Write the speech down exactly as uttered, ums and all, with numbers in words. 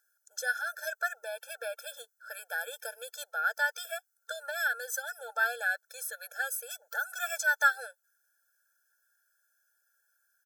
जहाँ घर पर बैठे बैठे ही खरीदारी करने की बात आती है तो मैं अमेज़न मोबाइल ऐप की सुविधा से दंग रह जाता हूँ।